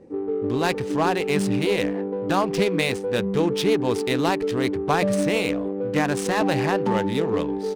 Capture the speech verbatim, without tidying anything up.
Black Friday is here. Don't miss the Docebo electric bike sale. Get seven hundred euros